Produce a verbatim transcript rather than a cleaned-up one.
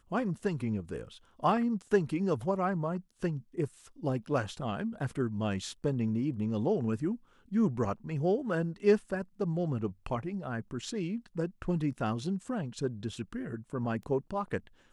I'm thinking of this. I'm thinking of what I might think if, like last time, after my spending the evening alone with you, you brought me home, and if at the moment of parting I perceived that twenty thousand francs had disappeared from my coat pocket,